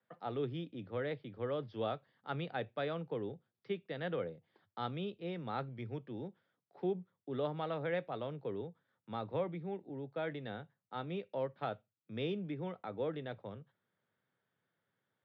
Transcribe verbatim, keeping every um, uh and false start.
আলহী ইঘৰে সিঘৰত যোৱাক আমি আপ্যায়ন কৰোঁ, ঠিক তেনেদৰে আমি এই মাঘ বিহুটো খুব উলহ-মালহেৰে পালন কৰোঁ। মাঘৰ বিহুৰ উৰুকাৰ দিনা আমি অৰ্থাৎ মেইন বিহুৰ আগৰ দিনাখন